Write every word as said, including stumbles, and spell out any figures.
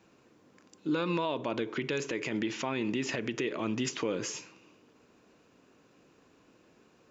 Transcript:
Learn more about the critters that can be found in this habitat on these tours.